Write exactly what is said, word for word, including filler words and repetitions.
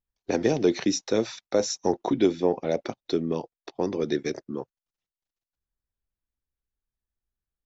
La mère de Christophe passe en coup de vent à l'appartement prendre des vêtements.